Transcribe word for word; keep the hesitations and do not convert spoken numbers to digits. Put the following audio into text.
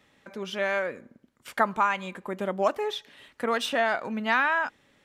Ты уже в компании какой-то работаешь. Короче, у меня